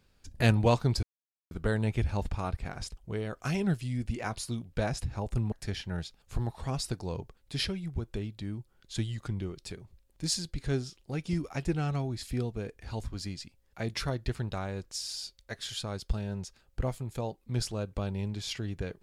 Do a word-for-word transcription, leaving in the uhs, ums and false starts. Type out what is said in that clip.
and welcome to the Bare Naked Health Podcast, where I interview the absolute best health and practitioners from across the globe to show you what they do so you can do it too. This is because, like you, I did not always feel that health was easy. I had tried different diets, exercise plans, but often felt misled by an industry that